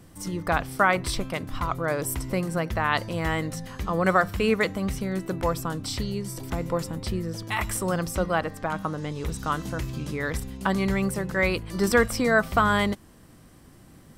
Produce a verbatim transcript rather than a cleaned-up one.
So you've got fried chicken, pot roast, things like that. And uh, one of our favorite things here is the boursin cheese. Fried boursin cheese is excellent. I'm so glad it's back on the menu. It was gone for a few years. Onion rings are great. Desserts here are fun.